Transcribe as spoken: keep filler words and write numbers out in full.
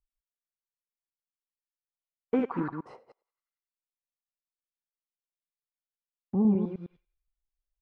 Écoute. Nuit.